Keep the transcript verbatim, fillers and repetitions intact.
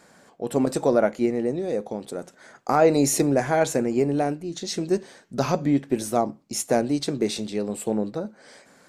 Otomatik olarak yenileniyor ya kontrat. Aynı isimle her sene yenilendiği için şimdi daha büyük bir zam istendiği için beşinci yılın sonunda